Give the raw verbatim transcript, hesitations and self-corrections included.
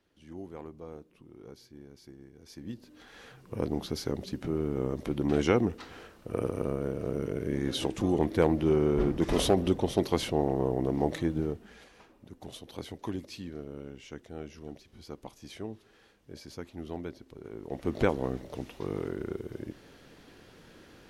Du haut vers le bas tout, assez, assez, assez vite. Voilà, donc ça c'est un petit peu, un peu dommageable. Euh, et surtout en termes de, de, concent- de concentration. On a manqué de, de concentration collective. Chacun joue un petit peu sa partition. Et c'est ça qui nous embête. C'est pas, on peut perdre hein, contre... Euh,